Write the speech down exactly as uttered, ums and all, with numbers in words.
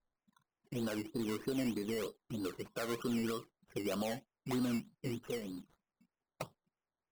En la distribución en video en los Estados Unidos se llamó Women in Chains.